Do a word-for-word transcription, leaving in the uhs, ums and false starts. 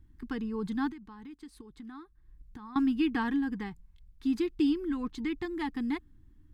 इक परियोजना दे बारे च सोचनां तां मिगी डर लगदा ऐ की जे टीम लोड़चदे ढंगै कन्नै